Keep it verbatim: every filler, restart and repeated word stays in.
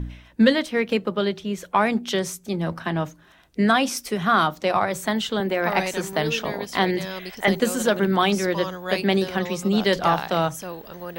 Military capabilities aren't just, you know, kind of nice to have. They are essential and they are right, existential. I'm really nervous and right now because and I this is a reminder that, right that many countries needed after. So I'm going to